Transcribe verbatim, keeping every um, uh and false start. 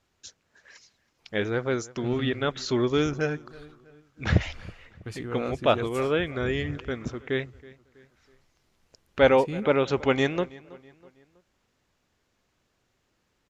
Ese pues estuvo Pues, bien absurdo, esa, pues sí, ¿verdad? cómo Sí, ya pasó, está. ¿verdad? Y nadie pensó que... Pues Pero, sí. pero suponiendo